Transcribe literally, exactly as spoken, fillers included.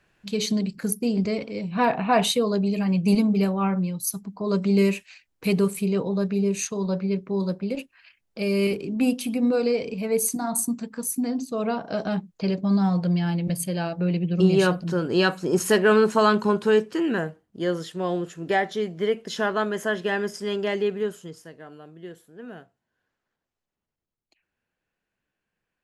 iki yaşında bir kız değil de e, her her şey olabilir. Hani dilim bile varmıyor. Sapık olabilir, pedofili olabilir, şu olabilir, bu olabilir. E, bir iki gün böyle hevesini alsın, takılsın dedim. Sonra ı-ı, telefonu aldım yani mesela böyle bir durum İyi yaşadım. yaptın, iyi yaptın. Instagram'ını falan kontrol ettin mi? Yazışma olmuş mu? Gerçi direkt dışarıdan mesaj gelmesini engelleyebiliyorsun Instagram'dan biliyorsun değil mi?